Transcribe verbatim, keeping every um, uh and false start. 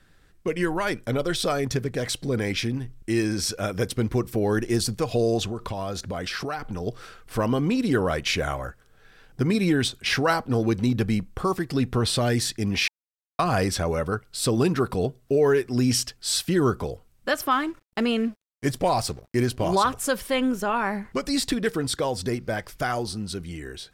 But you're right. Another scientific explanation is uh, that's been put forward is that the holes were caused by shrapnel from a meteorite shower. The meteor's shrapnel would need to be perfectly precise in size, however, cylindrical or at least spherical. That's fine. I mean, it's possible. It is possible. Lots of things are. But these two different skulls date back thousands of years.